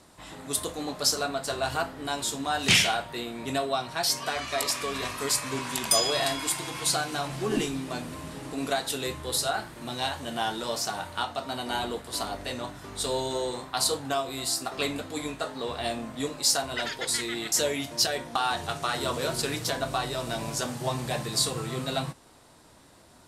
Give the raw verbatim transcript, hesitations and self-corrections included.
Gusto kong magpasalamat sa lahat ng sumali sa ating ginawang hashtag Kaistorya First Book Giveaway. And gusto ko po sana muling mag-congratulate po sa mga nanalo, sa apat na nanalo po sa atin. No? So, as of now is na-claim na po yung tatlo and yung isa na lang po si Sir Richard Apayaw. Ba yun? Si Richard Apayaw ng Zamboanga del Sur. Yun na lang